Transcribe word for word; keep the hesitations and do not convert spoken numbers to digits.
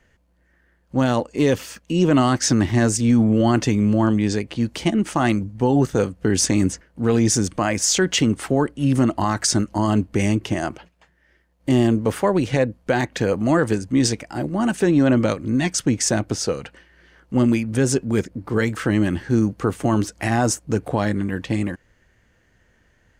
Well, if Even Oxen has you wanting more music, you can find both of Bersane's releases by searching for Even Oxen on Bandcamp. And before we head back to more of his music, I want to fill you in about next week's episode when we visit with Greg Freeman, who performs as the Quiet Entertainer.